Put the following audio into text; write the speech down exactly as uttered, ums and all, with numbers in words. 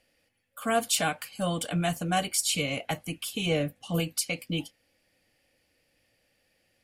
Kravchuk held a mathematics chair at the Kiev Polytechnic.